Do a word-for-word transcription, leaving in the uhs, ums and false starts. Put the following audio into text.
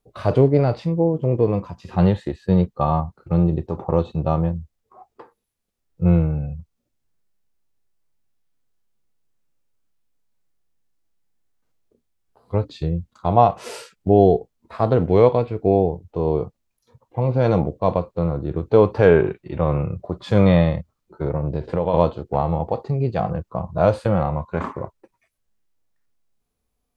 가족이나 친구 정도는 같이 다닐 수 있으니까 그런 일이 또 벌어진다면, 음, 그렇지. 아마 뭐 다들 모여가지고 또 평소에는 못 가봤던 어디 롯데호텔 이런 고층에 그런 데 들어가가지고 아마 버팅기지 않을까. 나였으면 아마 그랬을 것 같아.